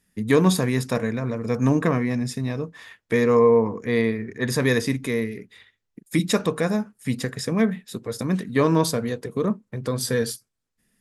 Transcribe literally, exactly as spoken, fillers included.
Yo no sabía esta regla, la verdad nunca me habían enseñado, pero eh, él sabía decir que ficha tocada, ficha que se mueve, supuestamente. Yo no sabía, te juro. Entonces...